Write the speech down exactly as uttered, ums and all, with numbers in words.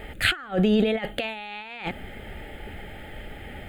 ข่าวดีเลยล่ะแก